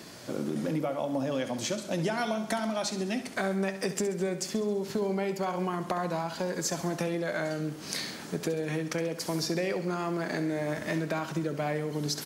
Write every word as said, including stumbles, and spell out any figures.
En die waren allemaal heel erg enthousiast. Een jaar lang camera's in de nek? Uh, nee, het, het, het viel, viel wel mee. Het waren maar een paar dagen. Het, zeg maar, het, hele, um, het uh, hele traject van de cd-opname en, uh, en de dagen die daarbij horen. Dus